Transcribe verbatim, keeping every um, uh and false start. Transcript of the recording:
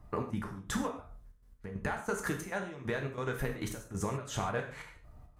Und die Kultur. Wenn das das Kriterium werden würde, fände ich das besonders schade.